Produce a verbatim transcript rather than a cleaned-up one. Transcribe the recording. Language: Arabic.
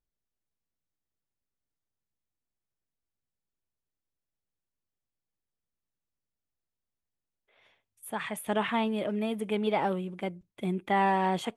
صح، الصراحة يعني الأمنية دي جميلة قوي بجد. انت شكلك